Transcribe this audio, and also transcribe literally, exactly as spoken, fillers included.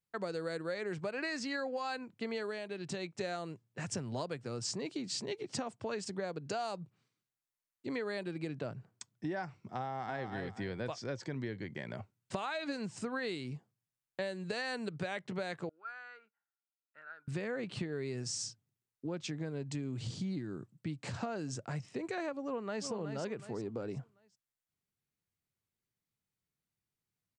by the Red Raiders, but it is year one. Give me Aranda to take down. That's in Lubbock though. Sneaky, sneaky tough place to grab a dub. Give me Aranda to get it done. Yeah, uh, I agree uh, with you. That's that's going to be a good game though. Five and three, and then the back to back away. And I'm very curious what you're going to do here because I think I have a little nice little, little nice nugget little for nice you, buddy.